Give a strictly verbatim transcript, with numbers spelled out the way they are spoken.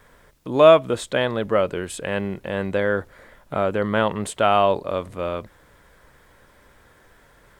Love the Stanley Brothers and and their uh, their mountain style of uh,